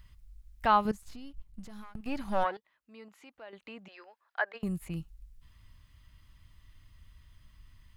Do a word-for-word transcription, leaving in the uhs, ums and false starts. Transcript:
ਕਾਵਸਜੀ ਜਹਾਂਗੀਰ ਹਾਲ municipality ਦਿਓ ਅਧੀਨ ਸੀ.